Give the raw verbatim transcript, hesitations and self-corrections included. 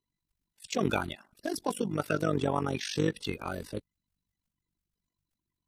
wciągania. W ten sposób mefedron działa najszybciej, a efekt